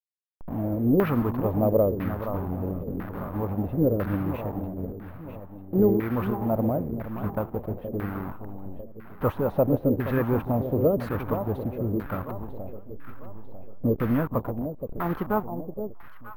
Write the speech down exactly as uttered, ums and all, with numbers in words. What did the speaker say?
Можем быть разнообразными, можем действительно разными вещами делать. Ну, и, может, это нормально, и так вот это все. Потому что, с одной стороны, ты всегда говоришь, надо сужаться, чтобы достичь результата. Но вот у меня пока... А у тебя...